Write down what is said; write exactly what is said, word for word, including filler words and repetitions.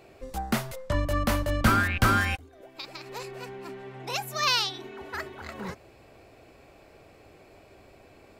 This way!